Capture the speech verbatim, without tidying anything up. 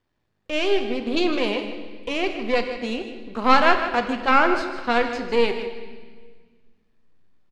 एहि विधि में एक व्यक्ति घरक अधिकांश खर्च देत।